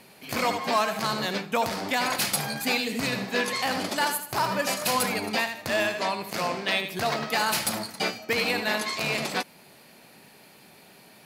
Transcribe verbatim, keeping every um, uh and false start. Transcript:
Kropp har han en docka, till huvud en plastpapperskorg med ögon från en klocka. Benen är